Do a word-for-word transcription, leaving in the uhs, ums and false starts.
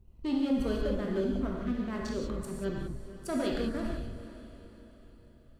Tuy nhiên với tổng đàn lớn khoảng hai mươi ba triệu con gia cầm, do vậy công tác